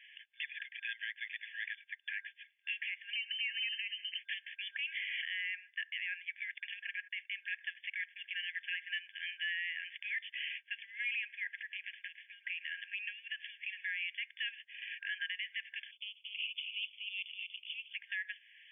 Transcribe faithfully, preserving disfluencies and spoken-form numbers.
And that it is difficult to stop the G D C I T like service